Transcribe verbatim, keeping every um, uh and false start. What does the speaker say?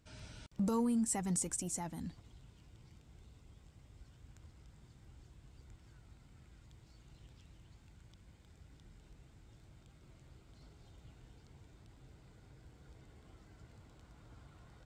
Boeing seven sixty-seven.